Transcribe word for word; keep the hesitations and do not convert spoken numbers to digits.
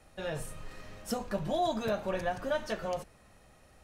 そっか、防具がこれなくなっちゃう可能性